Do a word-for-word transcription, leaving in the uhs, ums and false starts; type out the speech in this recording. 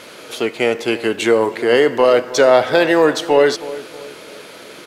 So I can't take a joke, eh? But uh, anyways, boys.